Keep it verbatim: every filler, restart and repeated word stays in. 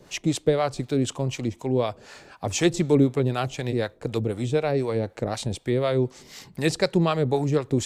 speváci, ktorí skončili školu a, a všetci boli úplne nadšení, jak dobre vyzerajú a jak krásne spievajú. Dneska tu máme bohužiaľ tú